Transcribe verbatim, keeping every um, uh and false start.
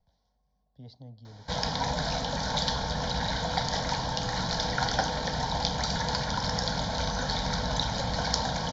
Песня гелик.